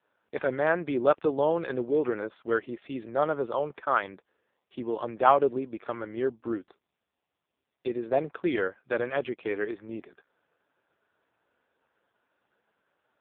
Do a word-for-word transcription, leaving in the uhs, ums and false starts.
If a man be left alone in the wilderness where he sees none of his own kind, he will undoubtedly become a mere brute. It is then clear that an educator is needed.